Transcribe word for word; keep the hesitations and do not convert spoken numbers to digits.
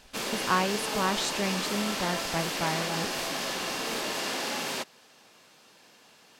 His eyes flashed strangely in the dark by the firelight.